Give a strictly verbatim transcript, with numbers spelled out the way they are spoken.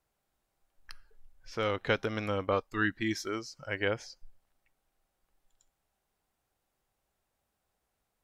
So cut them into about three pieces, I guess.